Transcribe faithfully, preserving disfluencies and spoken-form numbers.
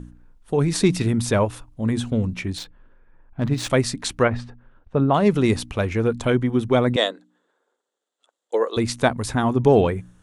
for he seated himself on his haunches, and his face expressed the liveliest pleasure that Toby was well again. Or at least that was how the boy,